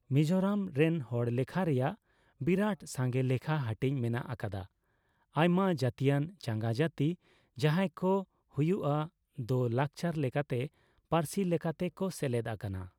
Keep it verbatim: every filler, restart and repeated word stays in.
ᱢᱤᱡᱳᱨᱟᱢ ᱨᱮᱱ ᱦᱚᱲᱞᱮᱠᱷᱟ ᱨᱮᱭᱟᱜ ᱵᱤᱨᱟᱴ ᱥᱟᱸᱜᱮ ᱞᱮᱠᱷᱟ ᱦᱟᱹᱴᱤᱧ ᱢᱮᱱᱟᱜ ᱟᱠᱟᱫᱟ ᱾ ᱟᱭᱢᱟ ᱡᱟᱹᱛᱤᱭᱟᱱ ᱪᱟᱸᱜᱟ ᱡᱟᱹᱛᱤ ᱡᱟᱦᱟᱸᱭ ᱠᱚ ᱦᱩᱭᱩᱜᱼᱟ ᱫᱚ ᱞᱟᱠᱪᱟᱨ ᱞᱮᱠᱟᱛᱮ ᱯᱟᱹᱨᱥᱤ ᱞᱮᱠᱟᱛᱮ ᱠᱚ ᱥᱮᱞᱮᱫ ᱟᱠᱟᱱᱟ ᱾